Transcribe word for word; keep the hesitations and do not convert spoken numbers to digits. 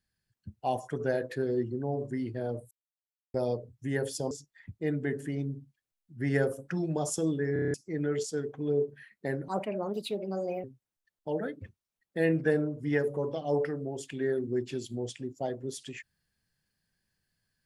After that, uh, you know, we have the we have some in between. We have two muscle layers, inner circular and outer longitudinal layer. All right. And then we have got the outermost layer, which is mostly fibrous tissue.